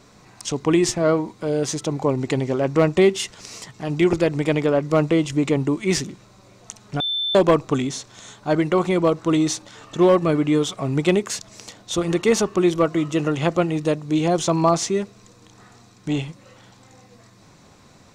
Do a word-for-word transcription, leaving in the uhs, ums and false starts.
So police have a system called mechanical advantage, and due to that mechanical advantage we can do easily. Now about police, I've been talking about police throughout my videos on mechanics. So in the case of police, what will generally happen is that we have some mass here, we